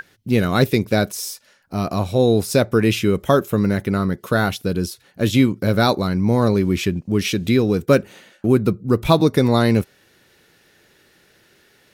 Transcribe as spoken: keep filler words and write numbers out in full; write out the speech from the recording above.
you know, I think that's uh, a whole separate issue apart from an economic crash that is, as you have outlined, morally we should we should deal with. But would the Republican line of